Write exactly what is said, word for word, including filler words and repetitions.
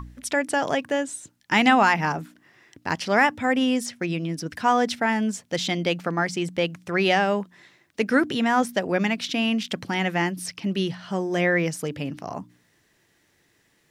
it starts out like this? I know I have. Bachelorette parties, reunions with college friends, the shindig for Marcy's big three oh. The group emails that women exchange to plan events can be hilariously painful.